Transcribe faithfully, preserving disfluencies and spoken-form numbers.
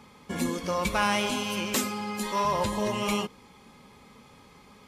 อยู่ต่อไปก็คง